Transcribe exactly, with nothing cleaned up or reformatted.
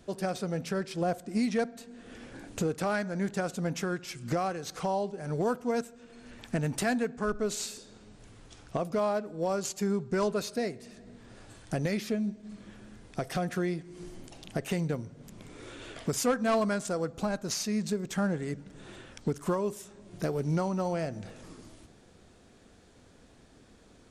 Old Testament church left Egypt to the time the New Testament church God has called and worked with, an intended purpose of God was to build a state, a nation, a country, a kingdom, with certain elements that would plant the seeds of eternity with growth that would know no end.